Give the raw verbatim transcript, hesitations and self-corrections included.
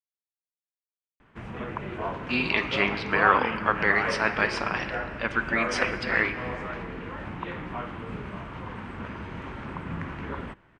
He and James Merrill are buried side by side, Evergreen Cemetery.